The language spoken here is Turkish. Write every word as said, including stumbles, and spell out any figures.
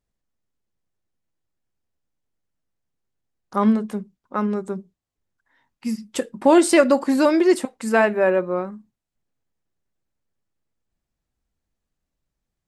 Anladım, anladım. Güz- ço- Porsche dokuz yüz on bir de çok güzel bir araba.